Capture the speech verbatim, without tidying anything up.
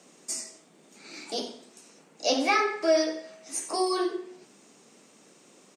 Example, school,